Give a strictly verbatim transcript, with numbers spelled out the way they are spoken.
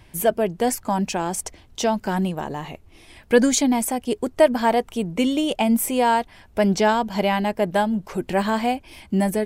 जबरदस्त कॉन्ट्रास्ट चौंकाने वाला है। प्रदूषण ऐसा कि उत्तर भारत की दिल्ली, एनसीआर, पंजाब, हरियाणा का दम घुट रहा है, नजर